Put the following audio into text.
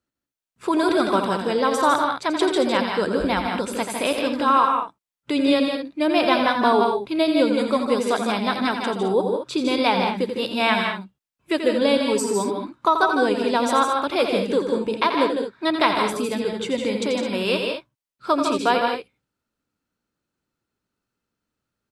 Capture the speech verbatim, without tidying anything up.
Phụ nữ thường có thói quen lau dọn, chăm chút cho nhà cửa lúc nào cũng được sạch sẽ thơm tho. Tuy nhiên, nếu mẹ đang mang bầu thì nên nhường những công việc dọn nhà nặng nhọc cho bố, chỉ nên làm những việc nhẹ nhàng. Việc đứng lên ngồi xuống, co gắp người khi lau dọn có thể khiến tử cung bị áp lực, ngăn cản oxy đang được truyền đến cho em bé. Không chỉ vậy,